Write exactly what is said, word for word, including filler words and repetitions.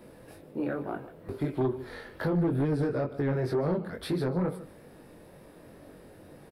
near one. People come to visit up there and they say, well, geez, I want to